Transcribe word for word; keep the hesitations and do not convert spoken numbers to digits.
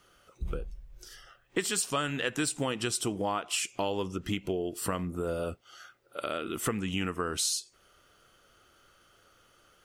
But it's just fun at this point just to watch all of the people from the uh, from the universe